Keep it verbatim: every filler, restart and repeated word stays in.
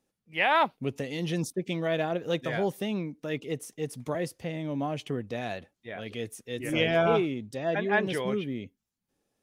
Yeah. With the engine sticking right out of it. Like the yeah. whole thing, like it's it's Bryce paying homage to her dad. Yeah. Like it's it's yeah. like, hey, Dad, and, you were in this George. movie.